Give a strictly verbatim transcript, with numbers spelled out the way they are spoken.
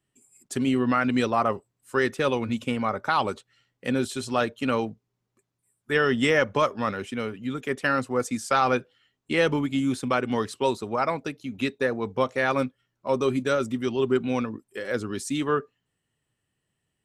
to me, reminded me a lot of Fred Taylor when he came out of college. And it's just like, you know, they're, yeah, butt runners. You know, you look at Terrence West, he's solid. Yeah, but we could use somebody more explosive. Well, I don't think you get that with Buck Allen, although he does give you a little bit more as a receiver.